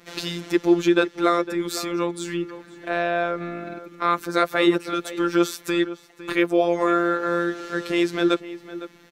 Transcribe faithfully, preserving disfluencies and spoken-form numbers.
puis t'es pas obligé de te planter aussi aujourd'hui. Euh, en faisant faillite, là, tu peux juste prévoir un, un, un quinze mille de